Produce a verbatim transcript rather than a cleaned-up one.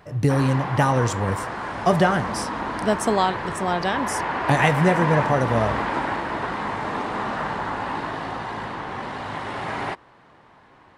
billion dollars worth of dimes. That's a lot. That's a lot of dimes. I, I've never been a part of a